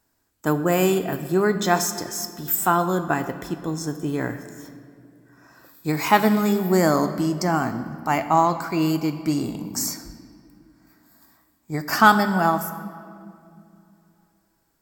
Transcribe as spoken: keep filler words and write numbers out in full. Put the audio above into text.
the way of your justice be followed by the peoples of the earth. Your heavenly will be done by all created beings. Your commonwealth